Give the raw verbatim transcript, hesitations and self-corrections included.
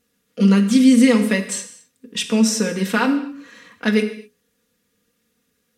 on a divisé en fait, je pense, les femmes avec